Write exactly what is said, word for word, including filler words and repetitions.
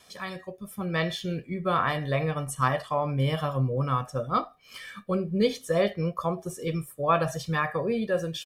eine Gruppe von Menschen über einen längeren Zeitraum, mehrere Monate. Und nicht selten kommt es eben vor, dass ich merke, ui, da sind